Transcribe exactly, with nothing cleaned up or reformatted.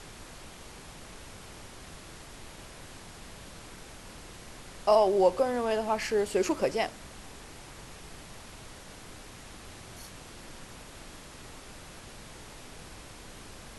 哦，我个人认为的话是随处可见。